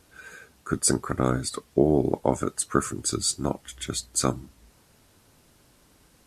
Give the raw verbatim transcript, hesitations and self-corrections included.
could synchronize all of its preferences, not just some.